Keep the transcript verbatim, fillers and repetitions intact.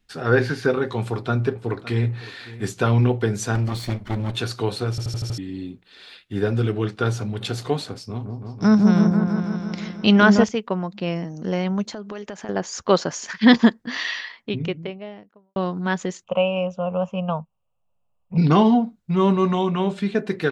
A veces es reconfortante porque está uno pensando siempre en muchas cosas y, y dándole vueltas a muchas cosas, ¿no? Ujú. Y no hace así como que le dé muchas vueltas a las cosas y que tenga como más estrés o algo así, no. No, no, no, no, no. Fíjate que